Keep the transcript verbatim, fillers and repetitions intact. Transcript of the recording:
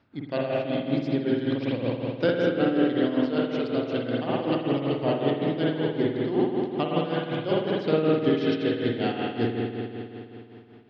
I parafii nic nie będzie kosztowało. Te zebrane pieniądze przeznaczymy albo na uratowanie innego obiektu, albo na jakiś dobry cel, gdzie się szczepienia nie